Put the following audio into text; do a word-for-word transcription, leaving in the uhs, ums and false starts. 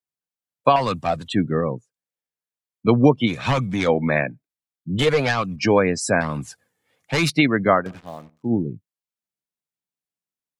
followed by the two girls. The Wookiee hugged the old man, giving out joyous sounds. Hasty regarded Han coolly.